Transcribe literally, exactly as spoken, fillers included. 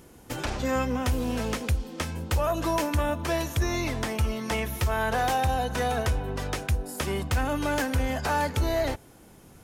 Jamani, wangu mapenzi ni faraja, sitamani aje